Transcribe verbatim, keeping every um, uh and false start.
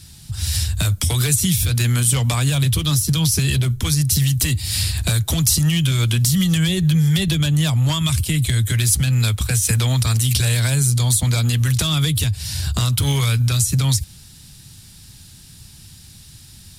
progressif des mesures barrières. Les taux d'incidence et de positivité continuent de, de diminuer, mais de manière moins marquée que, que les semaines précédentes, indique l'A R S dans son dernier bulletin, avec un taux d'incidence